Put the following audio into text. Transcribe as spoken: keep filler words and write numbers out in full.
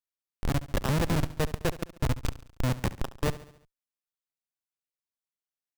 anderen Städte